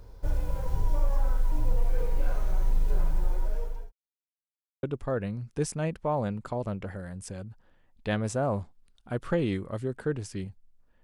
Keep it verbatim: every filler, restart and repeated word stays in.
Departing, this knight Balin called unto her, and said, Damosel, I pray you of your courtesy,